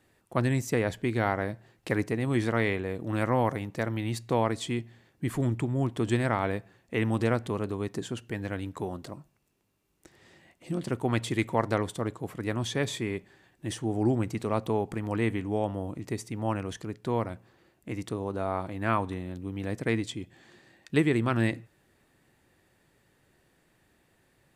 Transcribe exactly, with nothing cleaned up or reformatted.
Quando iniziai a spiegare che ritenevo Israele un errore in termini storici, vi fu un tumulto generale e il moderatore dovette sospendere l'incontro. Inoltre, come ci ricorda lo storico Frediano Sessi nel suo volume intitolato Primo Levi, l'uomo, il testimone e lo scrittore, edito da Einaudi nel duemilatredici, Levi rimane